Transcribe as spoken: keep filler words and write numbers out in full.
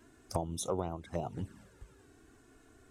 Tom's around him.